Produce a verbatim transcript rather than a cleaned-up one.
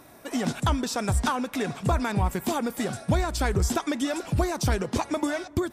Aim, ambition, that's all me claim. Bad man want to fall me fame. Why I try to stop me game? Why I try to pop my brain?